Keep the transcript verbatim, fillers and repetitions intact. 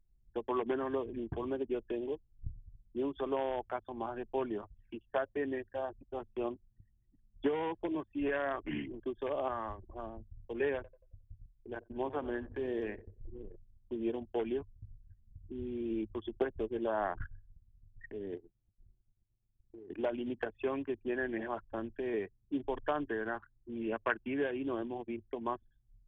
Yo por lo menos lo, el informe que yo tengo, ni un solo caso más de polio. Fíjate en esta situación. Yo conocía incluso a, a colegas que lastimosamente eh, tuvieron polio, y por supuesto que la eh, la limitación que tienen es bastante importante, ¿verdad? Y a partir de ahí nos hemos visto más